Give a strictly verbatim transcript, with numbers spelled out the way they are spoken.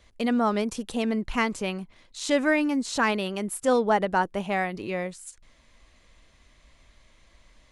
In a moment he came in panting, shivering and shining, and still wet about the hair and ears.